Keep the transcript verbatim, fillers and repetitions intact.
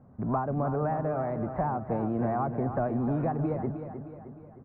the bottom of the ladder or at the top, and you know, Arkansas, you, you got to be at the